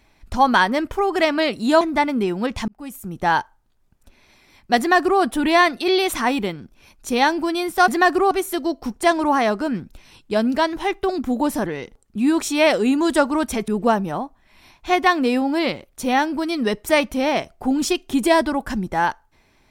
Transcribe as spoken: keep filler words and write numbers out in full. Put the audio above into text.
더 많은 프로그램을 이어간다는 내용을 담고 있습니다. 마지막으로 조례안 일이사일은 제한군인 마지막으로 서비스국 국장으로 하여금 연간 활동 보고서를 뉴욕시에 의무적으로 요구하며 해당 내용을 제한군인 웹사이트에 공식 기재하도록 합니다.